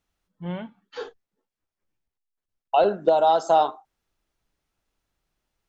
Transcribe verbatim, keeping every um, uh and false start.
हम्म अल दरासा